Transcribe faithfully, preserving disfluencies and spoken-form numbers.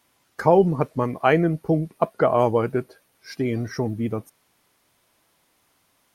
Kaum hat man einen Punkt abgearbeitet, stehen schon wieder